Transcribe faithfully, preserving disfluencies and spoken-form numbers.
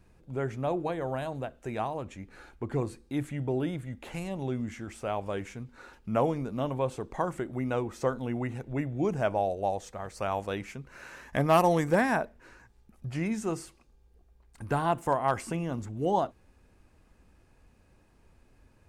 There's no way around that theology, because if you believe you can lose your salvation, knowing that none of us are perfect, we know certainly we we would have all lost our salvation. And not only that, Jesus died for our sins once.